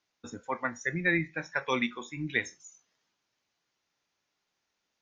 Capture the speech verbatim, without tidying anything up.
se forman seminaristas católicos ingleses.